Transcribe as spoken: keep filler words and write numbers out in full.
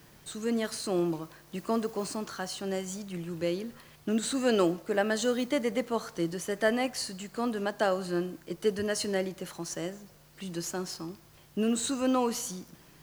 Souvenir sombre du camp de concentration nazi du Ljubeil, nous nous souvenons que la majorité des déportés de cette annexe du camp de Mauthausen étaient de nationalité française, plus de cinq cents. Nous nous souvenons aussi